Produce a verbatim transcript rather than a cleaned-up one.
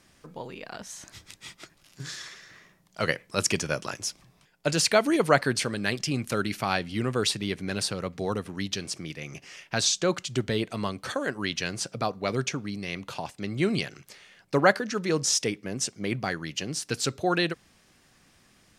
bully us. Okay, let's get to the headlines. A discovery of records from a nineteen thirty-five University of Minnesota Board of Regents meeting has stoked debate among current regents about whether to rename Kaufman Union. The records revealed statements made by regents that supported